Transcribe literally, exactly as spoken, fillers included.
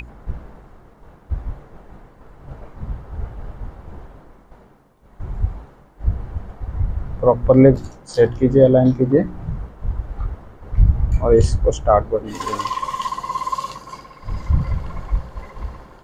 Properly set कीजिए, align कीजिए और इसको स्टार्ट कर दीजिए।